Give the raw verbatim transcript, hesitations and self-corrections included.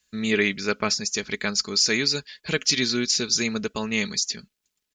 Мир и безопасность Африканского союза характеризуются взаимодополняемостью.